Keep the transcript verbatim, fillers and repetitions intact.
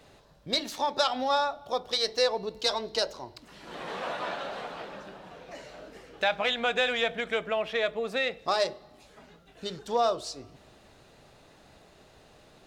mille francs par mois, propriétaire au bout de quarante-quatre ans. T'as pris le modèle où il n'y a plus que le plancher à poser? Ouais. Puis le toit aussi.